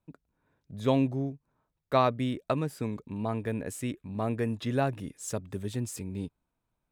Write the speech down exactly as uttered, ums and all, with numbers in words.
ꯖꯣꯡꯒꯨ, ꯀꯥꯕꯤ, ꯑꯃꯁꯨꯡ ꯃꯥꯡꯒꯟ ꯑꯁꯤ ꯃꯥꯡꯒꯟ ꯖꯤꯂꯥꯒꯤ ꯁꯕꯗꯤꯚꯤꯖꯟꯁꯤꯡꯅꯤ꯫